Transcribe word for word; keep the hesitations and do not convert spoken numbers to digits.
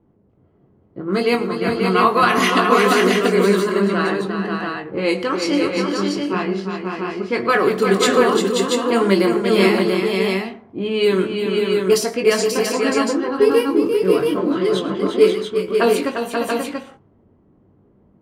Eu não me lembro, me lembro não agora. É, então, não sei o que você faz. Porque agora o Ituriti, eu não me lembro quem é. E essa criança está se casando com ninguém. Ela fica, ela fica, ela fica.